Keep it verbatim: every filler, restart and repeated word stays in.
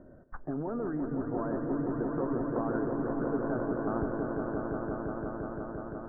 And one of the reasons why I think that the focus brought is because of the time.